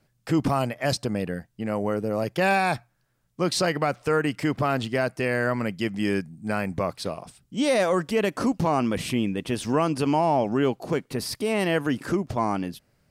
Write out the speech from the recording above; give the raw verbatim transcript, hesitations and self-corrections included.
coupon estimator, you know, where they're like, ah, looks like about thirty coupons you got there. I'm going to give you nine bucks off. Yeah, or get a coupon machine that just runs them all real quick. To scan every coupon is